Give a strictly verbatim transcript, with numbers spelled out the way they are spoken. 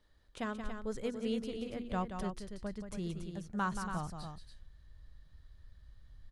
Champ was immediately adopted by the team as mascot.